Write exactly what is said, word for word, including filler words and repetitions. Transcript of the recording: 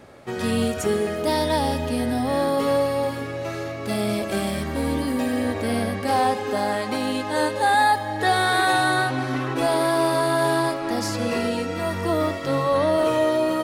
傷だらけのテーブルで語り合った私のことを